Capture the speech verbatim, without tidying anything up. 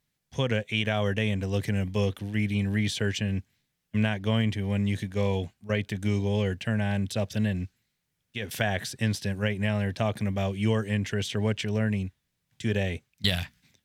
put an eight hour day into looking at a book, reading, researching. I'm not going to, when you could go right to Google or turn on something and get facts instant right now. They're talking about your interest or what you're learning today. Yeah.